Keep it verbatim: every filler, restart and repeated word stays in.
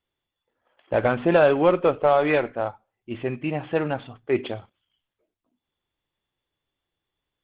La cancela del huerto estaba abierta, y sentí nacer una sospecha.